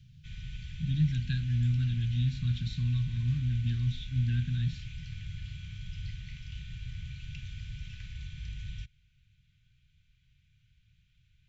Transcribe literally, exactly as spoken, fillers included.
Buildings that tap renewable energies such as solar power will be also will be recognized.